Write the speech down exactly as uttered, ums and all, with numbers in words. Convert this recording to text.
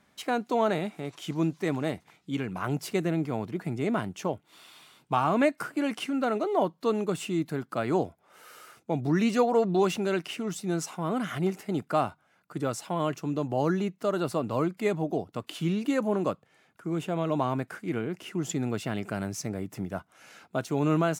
시간 동안의 기분 때문에 일을 망치게 되는 경우들이 굉장히 많죠. 마음의 크기를 키운다는 건 어떤 것이 될까요? 뭐 물리적으로 무엇인가를 키울 수 있는 상황은 아닐 테니까 그저 상황을 좀 더 멀리 떨어져서 넓게 보고 더 길게 보는 것, 그것이야말로 마음의 크기를 키울 수 있는 것이 아닐까 하는 생각이 듭니다. 마치 오늘만